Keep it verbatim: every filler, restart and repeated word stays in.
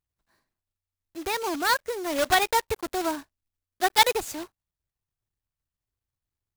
でもマー君が呼ばれたってことはわかるでしょ？